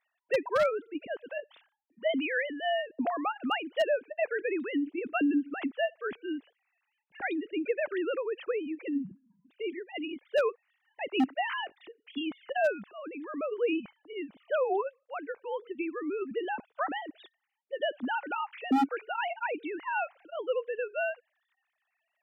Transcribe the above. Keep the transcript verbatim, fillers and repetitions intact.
that grows because of it. Then you're in the more mindset of everybody wins, the abundance mindset, versus trying to think of every little which way you can save your pennies. So I think that piece of owning remotely is so wonderful to be removed enough from it that that's not an option. Of course, I, I do have a little bit of a